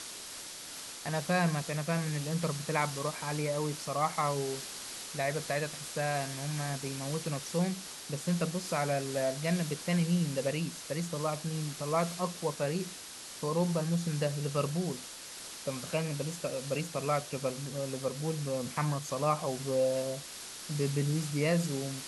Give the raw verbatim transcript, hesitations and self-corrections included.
انا فاهمك، انا فاهم ان الانتر بتلعب بروح عالية قوي بصراحة، واللعيبة بتاعتها تحسها ان هم بيموتوا نفسهم. بس انت تبص على الجانب التاني، مين ده؟ باريس. باريس طلعت مين؟ طلعت اقوى فريق في اوروبا الموسم ده، ليفربول. انت متخيل ان باريس باريس طلعت ليفربول ليفربول بمحمد صلاح وب ب- بلويس دياز،